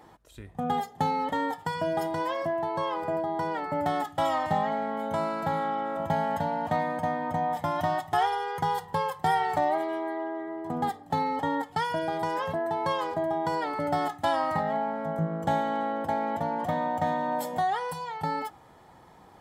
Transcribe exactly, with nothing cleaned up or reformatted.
tři.